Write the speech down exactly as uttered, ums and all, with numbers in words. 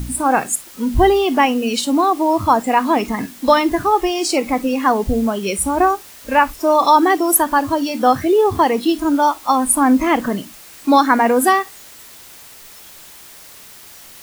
ساراست. پل بین شما و خاطره هایتان. با انتخاب شرکت هواپیمایی سارا رفت و آمد و سفرهای داخلی و خارجیتان را آسان تر کنید. ما همه روزه